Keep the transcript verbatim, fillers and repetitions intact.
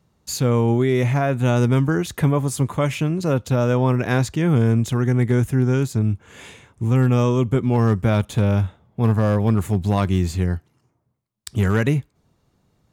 So we had uh, the members come up with some questions that uh, they wanted to ask you, and so we're going to go through those and learn a little bit more about uh, one of our wonderful bloggies here. You ready?